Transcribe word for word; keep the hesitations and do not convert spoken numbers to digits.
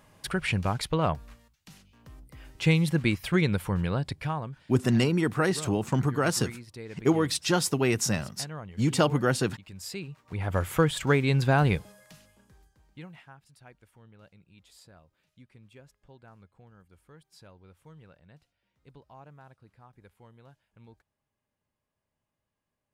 description box below. Change the B three in the formula to column with the Name Your Price tool from Progressive. It works just the way it sounds. You tell Progressive. You can see we have our first radians value. You don't have to type the formula in each cell. You can just pull down the corner of the first cell with a formula in it. It will automatically copy the formula and will